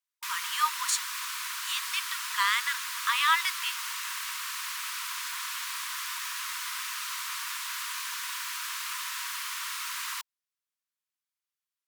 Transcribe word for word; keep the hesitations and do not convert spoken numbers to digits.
പണിയോ മോശം. എന്നിട്ടും കാനർ അയാളുടെ